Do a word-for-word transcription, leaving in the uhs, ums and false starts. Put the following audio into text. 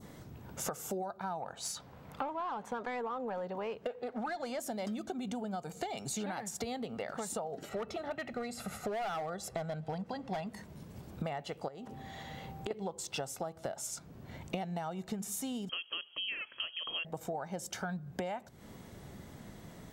for four hours. Oh wow, it's not very long really to wait. It, it really isn't, and you can be doing other things. You're sure. not standing there. So fourteen hundred degrees for four hours, and then blink, blink, blink, magically. It looks just like this. And now you can see before has turned back